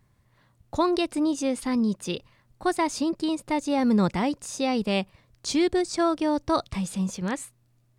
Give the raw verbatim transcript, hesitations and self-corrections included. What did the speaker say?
今月にじゅうさんにち、コザ新金スタジアムのだいいち試合で中部商業と対戦します。